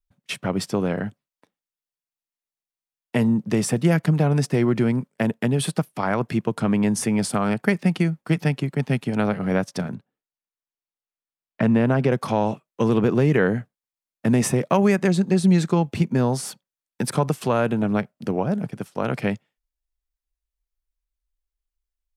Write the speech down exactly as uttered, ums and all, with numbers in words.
She's probably still there. And they said, yeah, come down on this day. We're doing, and, and it was just a file of people coming in, singing a song. Like, great, thank you. Great, thank you. Great, thank you. And I was like, okay, that's done. And then I get a call a little bit later and they say, oh, yeah, there's a, there's a musical, Pete Mills. It's called The Flood. And I'm like, the what? Okay, The Flood. Okay.